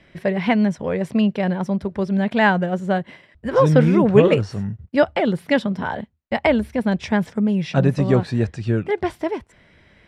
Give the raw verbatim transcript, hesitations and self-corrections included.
för hennes hår. Jag sminkade henne, alltså hon tog på sig mina kläder. Alltså så här, det var så roligt. Person. Jag älskar sånt här. Jag älskar sån här transformation. Ja, det tycker jag också är jättekul. Det är det bästa jag vet.